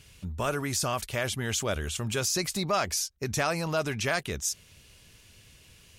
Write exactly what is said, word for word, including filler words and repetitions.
Buttery soft cashmere sweaters from just sixty bucks. Italian leather jackets.